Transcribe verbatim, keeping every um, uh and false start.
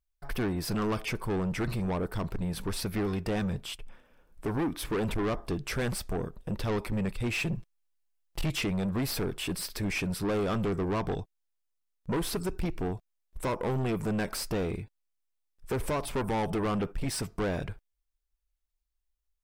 Factories and electrical and drinking water companies were severely damaged. The routes were interrupted, transport and telecommunication. Teaching and research institutions lay under the rubble. Most of the people thought only of the next day. Their thoughts revolved around a piece of bread.